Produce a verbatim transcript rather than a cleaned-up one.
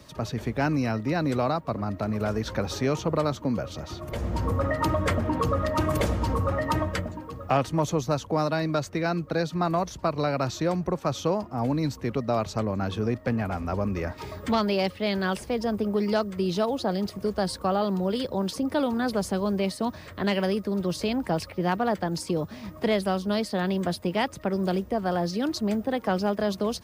especificant ni el dia ni l'hora per mantenir la discreció sobre les converses. Els Mossos d'Esquadra investiguen tres menors per l'agressió a un professor a un institut de Barcelona. Judit Peñaranda, bon dia. Bon dia, Efren. Els fets han tingut lloc dijous a l'Institut Escola El Molí, on cinc alumnes de segon d'ESO han agredit un docent que els cridava l'atenció. Tres dels nois seran investigats per un delicte de lesions, mentre que els altres dos